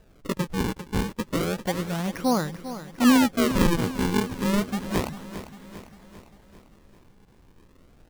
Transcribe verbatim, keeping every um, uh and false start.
that is on a chord. And then